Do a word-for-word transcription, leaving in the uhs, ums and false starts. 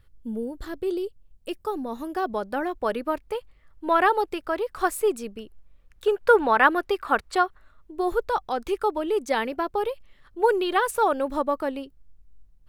ମୁଁ ଭାବିଲି ଏକ ମହଙ୍ଗା ବଦଳ ପରିବର୍ତ୍ତେ ମରାମତି କରି ଖସିଯିବି, କିନ୍ତୁ ମରାମତି ଖର୍ଚ୍ଚ ବହୁତ ଅଧିକ ବୋଲି ଜାଣିବା ପରେ ମୁଁ ନିରାଶ ଅନୁଭବ କଲି।